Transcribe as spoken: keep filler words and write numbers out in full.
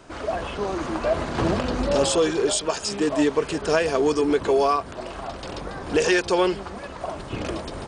taasoo subax sideedii barkii tahay hawadu imika waa lix iyo toban